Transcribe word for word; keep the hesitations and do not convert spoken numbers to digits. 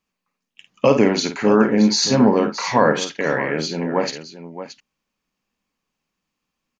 Others occur in similar karst areas in West.